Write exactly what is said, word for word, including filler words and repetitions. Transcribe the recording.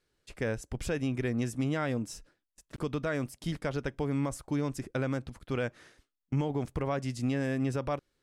z poprzedniej gry, nie zmieniając, tylko dodając kilka, że tak powiem, maskujących elementów, które mogą wprowadzić nie, nie za bardzo